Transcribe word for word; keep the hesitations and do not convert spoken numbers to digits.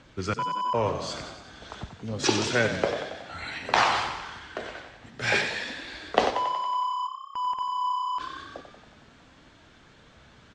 Cause that pause. You know, see what's happening. Back.